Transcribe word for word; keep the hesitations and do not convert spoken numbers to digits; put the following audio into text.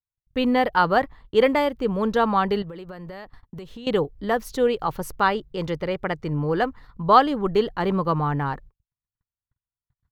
பின்னர் அவர் இரண்டாயிரத்து மூன்றாம் ஆண்டில் வெளிவந்த the hero: love story of a spy என்ற திரைப்படத்தின் மூலம் பாலிவுட்டில் அறிமுகமானார்.